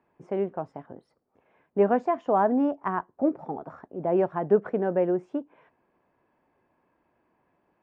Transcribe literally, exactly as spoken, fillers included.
les cellules cancéreuses. Les recherches ont amené à comprendre, et d'ailleurs à deux prix Nobel aussi,